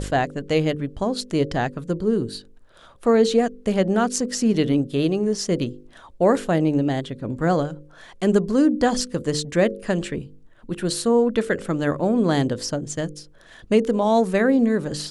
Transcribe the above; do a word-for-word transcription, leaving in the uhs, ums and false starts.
fact that they had repulsed the attack of the Blues, for as yet they had not succeeded in gaining the city or finding the magic umbrella, and the blue dusk of this dread country, which was so different from their own land of sunsets, made them all very nervous